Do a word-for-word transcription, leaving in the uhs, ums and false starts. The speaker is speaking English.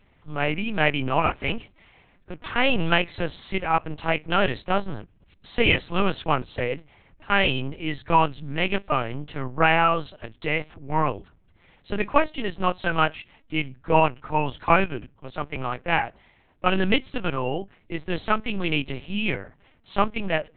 Maybe, maybe not, I think. But pain makes us sit up and take notice, doesn't it? C S Lewis once said, pain is God's megaphone to rouse a deaf world. So the question is not so much, did God cause COVID or something like that? But in the midst of it all, is there something we need to hear? Something that